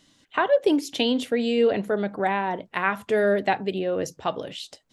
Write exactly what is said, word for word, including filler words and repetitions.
How did things change for you and for McRad after that video is published?